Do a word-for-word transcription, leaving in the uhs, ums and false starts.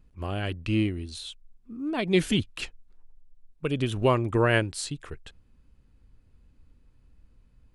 My idea is magnifique, but it is one grand secret.